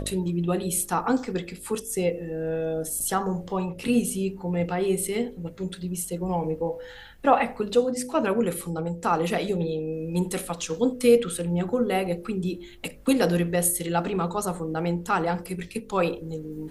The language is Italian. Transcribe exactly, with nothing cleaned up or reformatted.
individualista, anche perché forse eh, siamo un po' in crisi come paese dal punto di vista economico. Però ecco, il gioco di squadra quello è fondamentale, cioè io mi, mi interfaccio con te, tu sei il mio collega e quindi eh, quella dovrebbe essere la prima cosa fondamentale, anche perché poi nel-